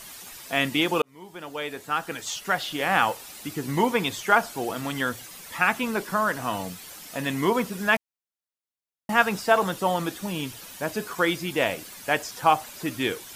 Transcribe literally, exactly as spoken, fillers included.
and be able to move in a way that's not going to stress you out, because moving is stressful. And when you're packing the current home and then moving to the next, having settlements all in between, that's a crazy day. That's tough to do.